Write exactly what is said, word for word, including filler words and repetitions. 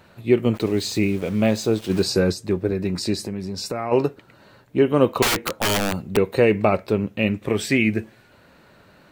you're going to receive a message that says the operating system is installed. You're going to click on the OK button and proceed.